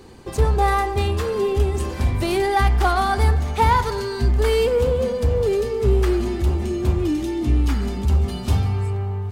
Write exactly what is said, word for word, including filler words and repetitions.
To my knees, feel like calling heaven, please.